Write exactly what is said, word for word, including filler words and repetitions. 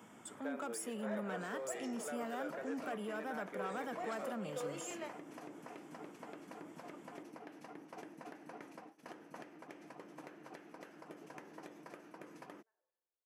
Un cop siguin nomenats, iniciaran un període de prova de quatre mesos.